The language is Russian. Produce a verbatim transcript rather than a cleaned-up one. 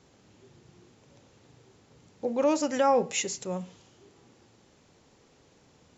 угроза для общества